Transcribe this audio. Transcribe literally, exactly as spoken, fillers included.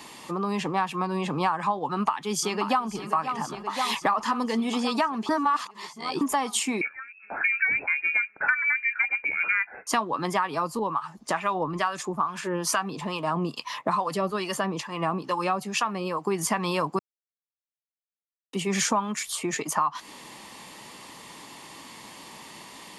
什么东西什么样，什么东西什么样，然后我们把这些个样品发给他们，然后他们根据这些样品嘛，再去。像我们家里要做嘛，假设我们家的厨房是三米乘以两米，然后我就要做一个三米乘以两米的，我要求上面也有柜子，下面也有柜子，必须是双区水槽。